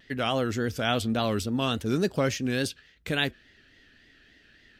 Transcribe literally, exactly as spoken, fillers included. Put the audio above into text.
dollars or one thousand dollars a month. And then the question is, can I